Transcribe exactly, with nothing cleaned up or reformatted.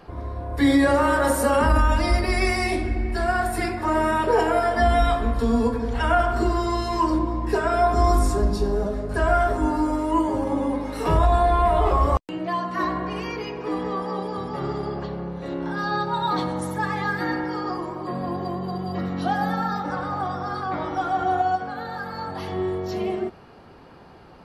Biar rasa ini tersimpan hanya untuk aku, kamu saja tahu. Oh. Tinggalkan diriku, oh sayangku, oh, oh, oh, oh.